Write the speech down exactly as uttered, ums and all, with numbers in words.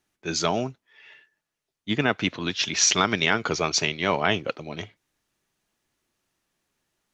the zone, you're going to have people literally slamming the anchors on saying, yo, I ain't got the money.